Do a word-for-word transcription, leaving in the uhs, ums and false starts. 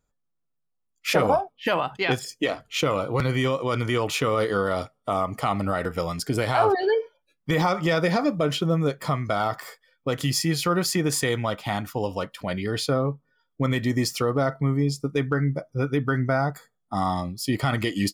Showa. Showa, yeah. It's, yeah, Showa. One of the one of the old Showa era um, Kamen Rider villains, because they have. Oh, really? They have, yeah, they have a bunch of them that come back. Like you see, sort of see the same like handful of like twenty or so when they do these throwback movies that they bring ba- that they bring back. Um, so you kind of get used